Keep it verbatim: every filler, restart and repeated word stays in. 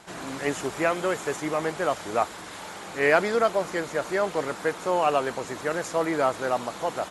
ensuciando excesivamente la ciudad. Eh, ha habido una concienciación con respecto a las deposiciones sólidas de las mascotas.